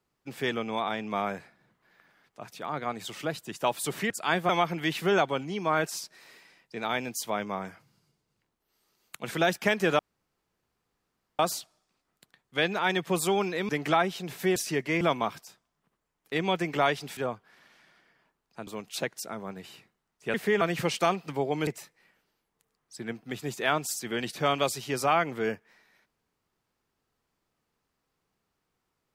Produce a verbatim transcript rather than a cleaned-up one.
Fehler nur einmal. Da dachte ich, ja, gar nicht so schlecht. Ich darf so viel einfach machen, wie ich will, aber niemals den einen zweimal. Und vielleicht kennt ihr das, wenn eine Person immer den gleichen Fehler hier Gela macht, immer den gleichen Fehler, dann so checkt es einfach nicht. Die hat den Fehler nicht verstanden, worum es geht. Sie nimmt mich nicht ernst, sie will nicht hören, was ich hier sagen will.